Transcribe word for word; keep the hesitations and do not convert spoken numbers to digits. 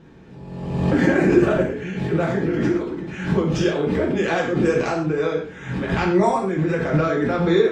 Đang còn chịu cái này ai có thể ăn được, mẹ ăn ngon thì bây giờ cả đời người ta bế